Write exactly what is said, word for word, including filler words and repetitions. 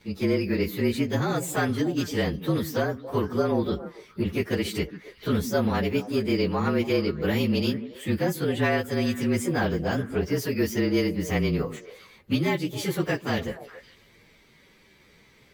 Ülkelere göre süreci daha az sancılı geçiren Tunus'ta korkulan oldu. Ülke karıştı. Tunus'ta muhalefet lideri Muhammed El Brahimi'nin suikast sonucu hayatına yitirmesinin ardından protesto gösterileri düzenleniyor. Binlerce kişi sokaklarda.